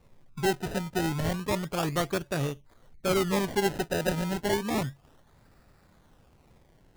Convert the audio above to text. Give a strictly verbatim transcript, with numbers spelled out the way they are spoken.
دو قسم کے ایمان کا مطالبہ کرتا ہے۔ پہلے نئے سرے سے پیدا ہونے کا ایمان،